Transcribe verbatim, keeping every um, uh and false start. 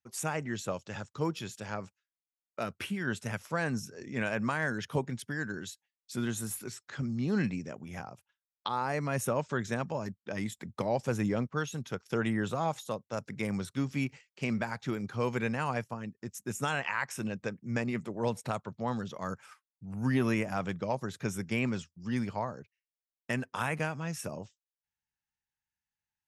outside yourself, to have coaches, to have uh, peers, to have friends, you know, admirers, co-conspirators. So there's this, this community that we have. I myself, for example, I, I used to golf as a young person, took thirty years off, so thought the game was goofy, came back to it in COVID. And now I find it's it's not an accident that many of the world's top performers are really avid golfers, because the game is really hard. And I got myself